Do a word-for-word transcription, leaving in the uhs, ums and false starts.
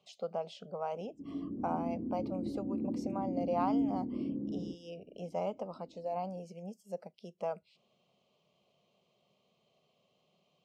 что дальше говорить, поэтому все будет максимально реально, и из-за этого хочу заранее извиниться за какие-то